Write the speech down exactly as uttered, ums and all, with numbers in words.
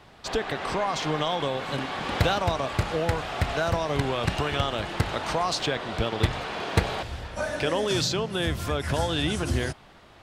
Stick across Ronaldo, and that ought to, or that ought to uh, bring on a, a cross-checking penalty. Can only assume they've uh, called it even here.